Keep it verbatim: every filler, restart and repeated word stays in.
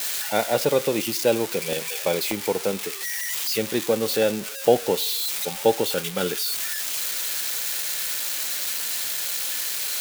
Hace rato dijiste algo que me pareció importante, siempre y cuando sean pocos, con pocos animales.